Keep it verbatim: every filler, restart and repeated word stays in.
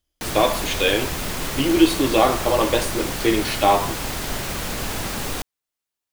darzustellen. Wie würdest du sagen, kann man am besten mit dem Training starten?